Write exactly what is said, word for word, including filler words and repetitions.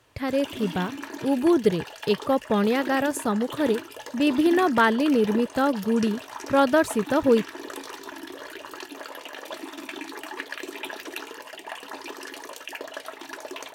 ଠାରେ ଥିବା ଉବୁଦ୍ରେ ଏକ ପଣ୍ୟାଗାର ସମ୍ମୁଖରେ ବିଭିନ୍ନ ବାଲି ନିର୍ମିତ ଗୁଡ଼ି ପ୍ରଦର୍ଶିତ ହୋଇ